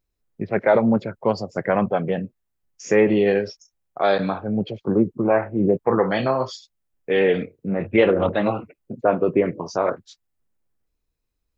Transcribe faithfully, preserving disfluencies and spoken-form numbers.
Y sacaron muchas cosas, sacaron también series, además de muchas películas, y yo por lo menos eh, me pierdo, no tengo tanto tiempo, ¿sabes?